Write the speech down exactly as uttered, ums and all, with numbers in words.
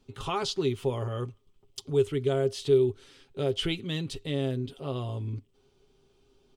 costly for her with regards to uh, treatment and um,